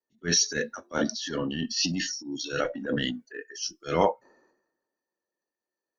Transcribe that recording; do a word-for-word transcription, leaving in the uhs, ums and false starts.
di queste apparizioni si diffuse rapidamente e superò